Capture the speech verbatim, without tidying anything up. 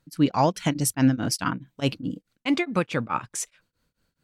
we all tend to spend the most on, like meat. Enter ButcherBox.